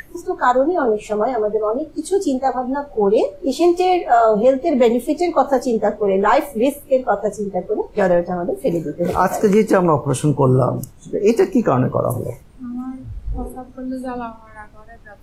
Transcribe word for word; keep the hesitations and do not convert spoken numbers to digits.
কারণে অনেক সময় আমাদের অনেক কিছু চিন্তা ভাবনা করে পেশেন্টের হেলথের বেনিফিটের কথা চিন্তা করে লাইফ রিস্কের কথা চিন্তা করে জরায়ুটা আমাদের ফেলে দিতে হয়। আজকে যেটা আমরা অপারেশন করলাম এটা কি কারণে করা হলো? আমার প্রস্রাব করলে জ্বালা